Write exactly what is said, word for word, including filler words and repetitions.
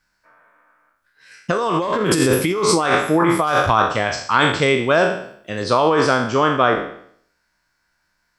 Hello and welcome to the Feels Like forty-five podcast. I'm Cade Webb, and as always, I'm joined by